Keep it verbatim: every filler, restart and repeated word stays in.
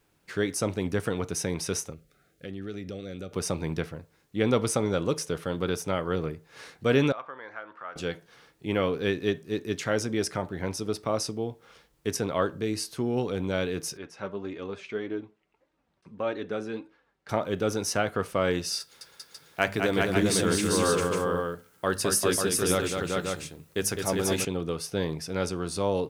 create something different with the same system. And you really don't end up with something different. You end up with something that looks different, but it's not really. But in the Upper Manhattan Project, you know, it it, it tries to be as comprehensive as possible. It's an art-based tool in that it's it's heavily illustrated, but it doesn't it doesn't sacrifice academic, academic research, research or, or artistic, artistic production. production. It's a combination it's, it's a, of those things, and as a result,